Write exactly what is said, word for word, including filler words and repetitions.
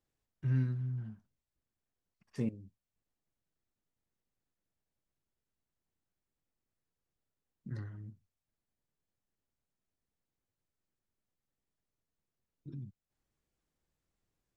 Hum, sim. Hum.